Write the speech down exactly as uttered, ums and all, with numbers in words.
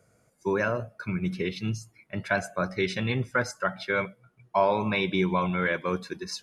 Fuel, communications, and transportation infrastructure all may be vulnerable to disruption.